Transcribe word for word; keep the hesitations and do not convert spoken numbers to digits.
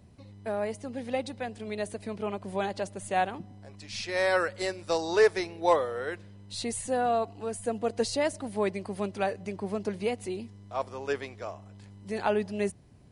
Este un privilegiu pentru mine să fiu împreună cu voi în această seară. And to share in the living word. Și să să împărtășesc cu voi din cuvântul din cuvântul vieții. Of the living God. Din al lui Dumnezeu